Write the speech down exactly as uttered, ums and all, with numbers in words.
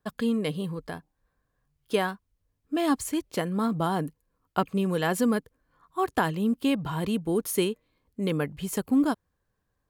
یقین نہیں ہوتا! کیا میں اب سے چند ماہ بعد اپنی ملازمت اور تعلیم کے بھاری بوجھ سے نمٹ بھی سکوں گا؟